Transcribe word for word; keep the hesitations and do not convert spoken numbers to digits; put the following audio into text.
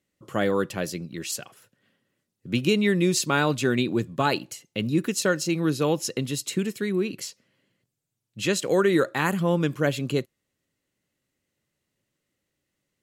prioritizing yourself. Begin your new smile journey with Byte, and you could start seeing results in just two to three weeks. Just order your at-home impression kit